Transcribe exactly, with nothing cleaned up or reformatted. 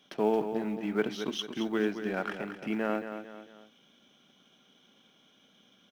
Militó en diversos clubes de Argentina.